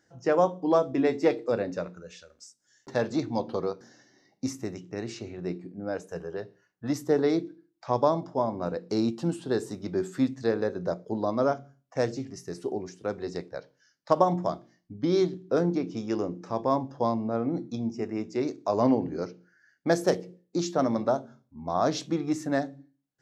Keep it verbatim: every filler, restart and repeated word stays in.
cevap bulabilecek öğrenci arkadaşlarımız. Tercih motoru istedikleri şehirdeki üniversiteleri listeleyip taban puanları, eğitim süresi gibi filtreleri de kullanarak tercih listesi oluşturabilecekler. Taban puan bir önceki yılın taban puanlarının inceleyeceği alan oluyor. Meslek, iş tanımında maaş bilgisine,